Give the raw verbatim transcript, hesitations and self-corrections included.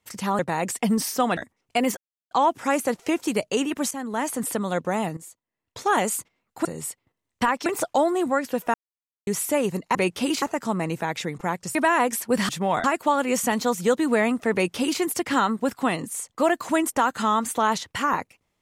to Towel bags, and so much more. And is all priced at fifty to eighty percent less than similar brands. Plus, quizzes. Quince only works with you safe and vacation ethical manufacturing practices. Your bags with much more high-quality essentials you'll be wearing for vacations to come with Quince. Go to quince.com slash pack